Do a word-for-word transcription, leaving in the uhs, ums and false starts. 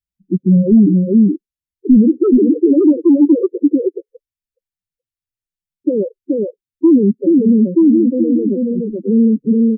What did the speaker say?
いつもいいのいい。そう、そう、そう、そう、そう、そう、そう、そう、そう、そう、そう、